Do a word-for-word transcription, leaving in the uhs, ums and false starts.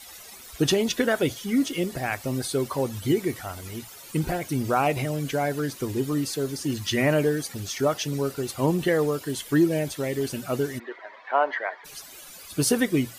The change could have a huge impact on the so-called gig economy, impacting ride-hailing drivers, delivery services, janitors, construction workers, home care workers, freelance writers, and other independent contractors. Specifically,